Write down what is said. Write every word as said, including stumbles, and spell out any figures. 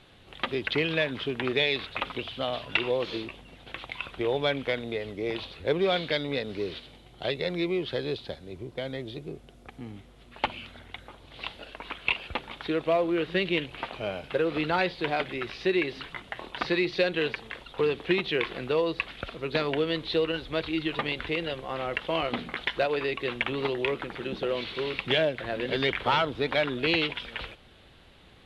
The children should be raised, Krishna, devotee. The woman can be engaged. Everyone can be engaged. I can give you suggestion if you can execute. Hmm. See, Prabhupada, we were thinking uh, that it would be nice to have the cities, city centers for the preachers, and those, for example, women, children, it's much easier to maintain them on our farms. That way they can do a little work and produce their own food. Yes, and have in the farms they can live.